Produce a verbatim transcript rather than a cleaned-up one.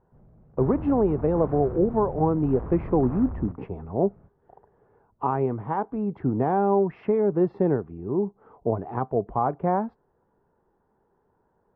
Originally available over on the official YouTube channel, I am happy to now share this interview on Apple Podcasts,